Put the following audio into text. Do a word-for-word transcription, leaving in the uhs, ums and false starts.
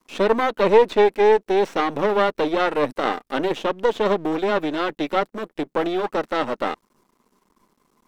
શર્મા કહે છે કે તે સાંભળવા તૈયાર રહેતા અને શબ્દશઃ બોલ્યા વિના ટીકાત્મક ટિપ્પણીઓ કરતા હતા.